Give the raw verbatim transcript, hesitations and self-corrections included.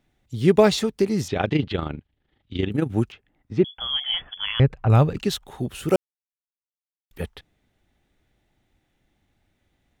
یہ باسیٛوو تیٚلہ زیادے جان ییٚلہ مےٚ وُچھ ز ٹٲل ٲسۍ آیت علاوٕ أکس خوبصورت پٮ۪ٹھ۔